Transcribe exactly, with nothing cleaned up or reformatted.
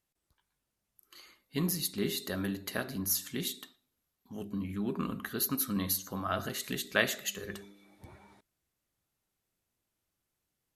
Hinsichtlich der Militärdienstpflicht wurden Juden und Christen zunächst formalrechtlich gleichgestellt.